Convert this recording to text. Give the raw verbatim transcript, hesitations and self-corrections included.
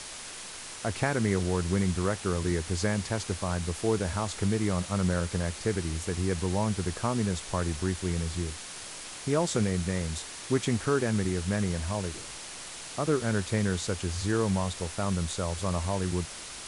Academy Award-winning director Elia Kazan testified before the House Committee on Un-American Activities that he had belonged to the Communist Party briefly in his youth. He also named names, which incurred enmity of many in Hollywood. Other entertainers such as Zero Mostel found themselves on a Hollywood